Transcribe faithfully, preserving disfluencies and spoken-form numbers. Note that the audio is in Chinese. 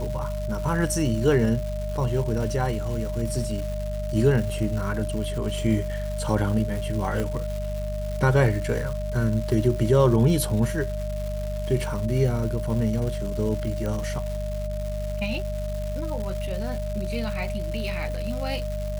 吧，哪怕是自己一个人放学回到家以后，也会自己一个人去拿着足球去操场里面去玩一会儿，大概是这样。但对，就比较容易从事，对场地啊各方面要求都比较少。哎，那我觉得你这个还挺厉害的，因为